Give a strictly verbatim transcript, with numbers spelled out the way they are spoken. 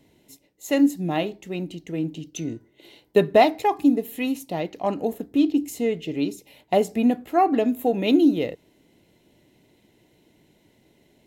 since May twenty twenty-two. The backlog in the Free State on orthopedic surgeries has been a problem for many years.